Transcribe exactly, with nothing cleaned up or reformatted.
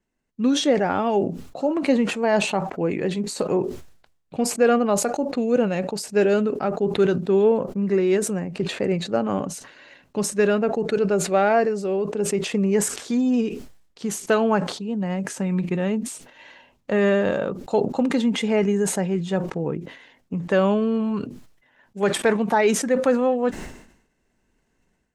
No geral, como que a gente vai achar apoio? A gente só, considerando a nossa cultura, né? Considerando a cultura do inglês, né? Que é diferente da nossa. Considerando a cultura das várias outras etnias que, que estão aqui, né? Que são imigrantes. É, co- como que a gente realiza essa rede de apoio? Então, vou te perguntar isso e depois vou, vou